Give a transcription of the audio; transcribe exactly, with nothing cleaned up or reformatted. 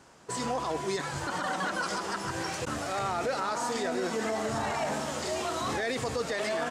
師母後悔啊！啊，你阿水啊，你 very photogenic 啊！